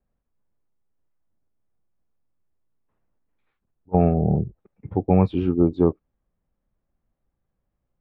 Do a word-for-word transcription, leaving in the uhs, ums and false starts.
Bon, pour commencer, je veux dire